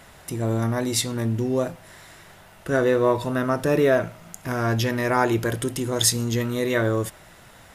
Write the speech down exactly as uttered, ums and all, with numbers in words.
avevo analisi uno e due, poi avevo come materie eh, generali per tutti i corsi di ingegneria, avevo